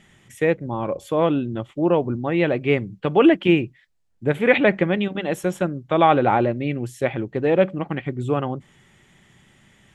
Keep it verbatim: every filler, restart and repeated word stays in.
سات مع رقصها النافورة وبالمية، لا جامد. طب بقول لك ايه، ده في رحلة كمان يومين اساسا طالعة للعلمين والساحل وكده، ايه رأيك نروح نحجزوها انا وانت؟